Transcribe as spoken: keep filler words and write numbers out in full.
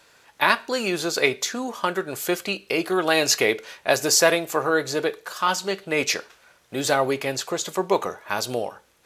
Aptly uses a two hundred fifty acre landscape as the setting for her exhibit Cosmic Nature. NewsHour Weekend's Christopher Booker has more.